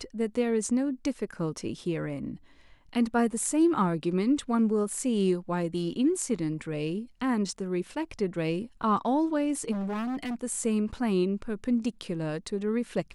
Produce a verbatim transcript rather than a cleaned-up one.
fact that there is no difficulty herein, and by the same argument one will see why the incident ray and the reflected ray are always in one and the same plane perpendicular to the reflected